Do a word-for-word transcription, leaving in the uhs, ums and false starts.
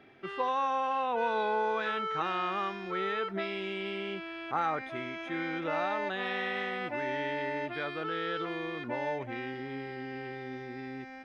Follow and come with me. I'll teach you the language of the little Mohi.